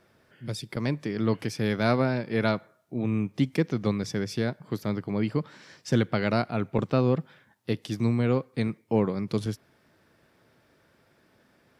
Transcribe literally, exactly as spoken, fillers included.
Básicamente, lo que se daba era un ticket donde se decía, justamente como dijo, se le pagará al portador X número en oro. Entonces,